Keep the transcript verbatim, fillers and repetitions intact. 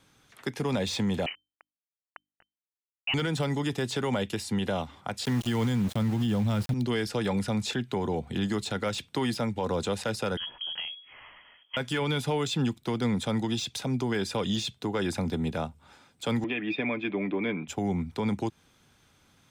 끝으로 날씨입니다. 오늘은 전국이 대체로 맑겠습니다. 아침 기온은 전국이 영하 삼 도에서 영상 칠 도로 일교차가 십 도 이상 벌어져 쌀쌀하게. 낮 기온은 서울 십육 도 등 전국이 십삼 도에서 이십 도가 예상됩니다. 전국의 미세먼지 농도는 좋음 또는 보통